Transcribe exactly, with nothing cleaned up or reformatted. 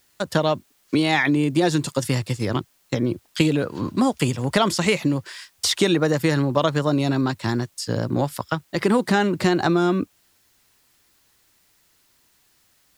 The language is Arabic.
ترى يعني دياز انتقد فيها كثيرا، يعني قيل ما هو قيل، هو كلام صحيح إنه التشكيل اللي بدأ فيها المباراة في ظني أنا ما كانت موفقة، لكن هو كان كان أمام